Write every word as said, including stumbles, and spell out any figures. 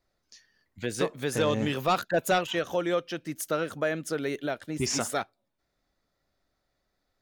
וזה, וזה עוד מרווח קצר שיכול להיות שתצטרך באמצע להכניס טיסה.